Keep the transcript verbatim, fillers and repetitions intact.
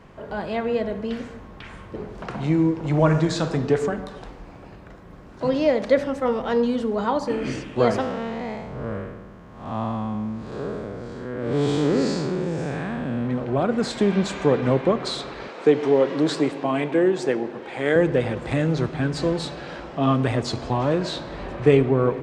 uh, area to be. You you want to do something different? Oh yeah, different from unusual houses. Right. Yeah, some... um, you know, a lot of the students brought notebooks. They brought loose leaf binders. They were prepared. They had pens or pencils. Um, they had supplies. They were